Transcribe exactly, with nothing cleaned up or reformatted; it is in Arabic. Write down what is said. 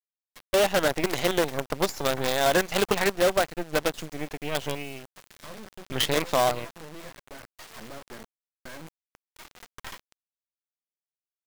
احنا محتاجين نحل. انت بص ما يعني لازم تحل كل الحاجات دي الاول، بعد كده تبدا بقى تشوف دنيتك ايه، عشان مش هينفع يعني.